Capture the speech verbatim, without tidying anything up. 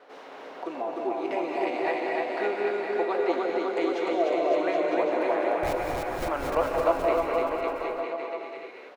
คุณหมอพูดได้ไงคือปกติไอ้ชั่วโมงเร่งด่วนมันลดลดติด